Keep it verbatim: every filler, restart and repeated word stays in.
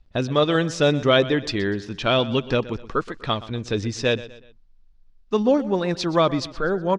As mother and son dried their tears, the child looked up with perfect confidence as he said, "The Lord will answer Robbie's prayer while